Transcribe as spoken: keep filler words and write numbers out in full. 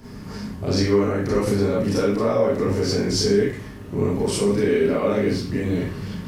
Así que bueno, hay profes en la pista del Prado, hay profes en el S E D E C. Bueno, por suerte, la verdad que viene,